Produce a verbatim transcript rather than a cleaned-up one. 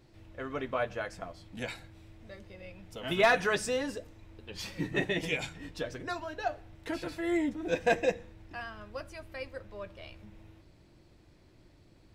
Everybody buy Jack's house. Yeah. No kidding. The address is... yeah. Jack's like, no, no. Cut the feed. um, what's your favorite board game?